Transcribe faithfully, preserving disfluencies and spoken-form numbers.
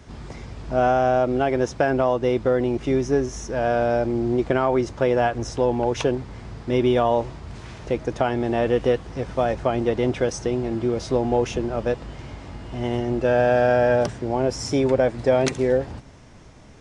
I'm not going to spend all day burning fuses. Um, you can always play that in slow motion. Maybe I'll take the time and edit it if I find it interesting and do a slow motion of it. And uh, if you want to see what I've done here,